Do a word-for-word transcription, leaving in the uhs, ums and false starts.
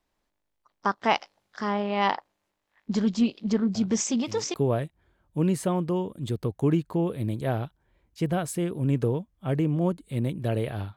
pakai kayak jeruji jeruji besi gitu sih. ᱠᱚᱣᱟᱭ ᱩᱱᱤ ᱥᱟᱶ ᱫᱚ ᱡᱚᱛᱚ ᱠᱩᱲᱤ ᱠᱚ ᱮᱱᱮᱡᱼᱟ ᱪᱮᱫᱟᱜ ᱥᱮ ᱩᱱᱤ ᱫᱚ ᱟᱹᱰᱤ ᱢᱚᱸᱡᱽ ᱮᱱᱮᱡ ᱫᱟᱲᱮᱭᱟᱜᱼᱟ।